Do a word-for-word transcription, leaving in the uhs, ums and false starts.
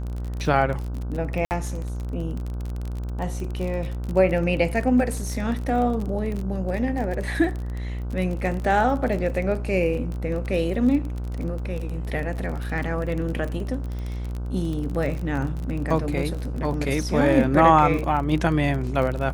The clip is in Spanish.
Claro. Lo que haces. Y así que, bueno, mira, esta conversación ha estado muy, muy buena, la verdad. Me ha encantado, pero yo tengo que, tengo que irme, tengo que entrar a trabajar ahora en un ratito. Y pues nada, me encantó Ok, mucho tu- la ok, conversación y pues espero no, a, que... a mí también, la verdad.